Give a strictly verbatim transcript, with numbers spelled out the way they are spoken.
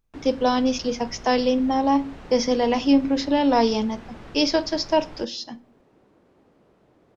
plaanis lisaks Tallinnale ja selle lähiümbrusele laieneda, eesotsas Tartusse.